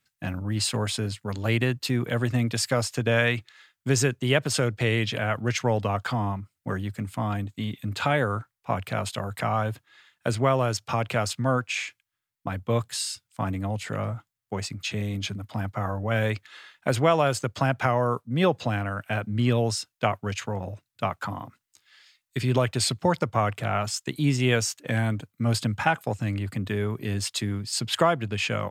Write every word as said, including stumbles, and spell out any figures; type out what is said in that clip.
and resources related to everything discussed today, visit the episode page at rich roll dot com, where you can find the entire podcast archive, as well as podcast merch, my books, Finding Ultra, Voicing Change in the Plant Power Way, as well as the Plant Power Meal Planner at meals dot rich roll dot com. If you'd like to support the podcast, the easiest and most impactful thing you can do is to subscribe to the show